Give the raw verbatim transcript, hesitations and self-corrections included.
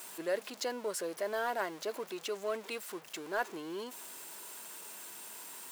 Modular kitchen बसयतना रांदचे कुटीच्यो वण्टी फुटच्यो नात न्ही?